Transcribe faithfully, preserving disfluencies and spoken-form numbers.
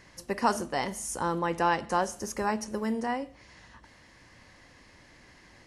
Because of this, uh, my diet does just go out of the window.